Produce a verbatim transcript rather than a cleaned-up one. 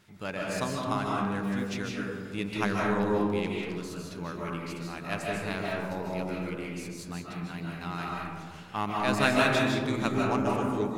But at some time in their future, the entire world will be able to listen to our readings tonight, as they have for all the other readings since nineteen ninety-nine. Um, as I mentioned, we do have a wonderful group